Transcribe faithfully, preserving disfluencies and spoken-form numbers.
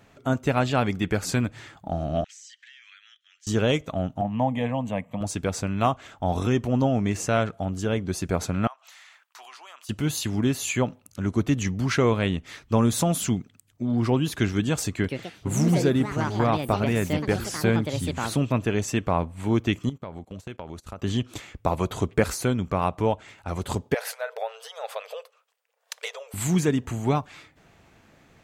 interagir avec des personnes en direct, en, en engageant directement ces personnes-là, en répondant aux messages en direct de ces personnes-là, pour jouer un petit peu, si vous voulez, sur le côté du bouche à oreille, dans le sens où Ou aujourd'hui, ce que je veux dire, c'est que vous, vous allez pouvoir parler à des personnes qui sont intéressées par vos techniques, par vos conseils, par vos stratégies, par votre personne ou par rapport à votre personal branding en fin de compte. Et donc, vous allez pouvoir